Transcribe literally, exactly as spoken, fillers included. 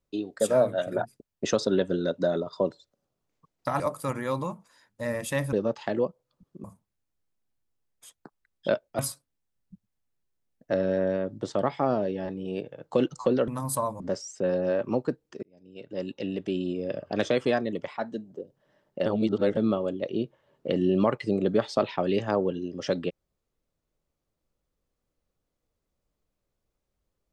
ايه مش وكده، قوي لا كده. مش واصل ليفل ده، لا خالص. تعالي اكتر رياضه آه شايف. رياضات حلوة. أه بس أه بصراحة يعني كل كل انها صعبه. بس أه ممكن ت- يعني اللي بي أنا شايف يعني اللي بيحدد آه، هم يتغير مهمة ولا إيه، الماركتينج اللي بيحصل حواليها والمشجعين.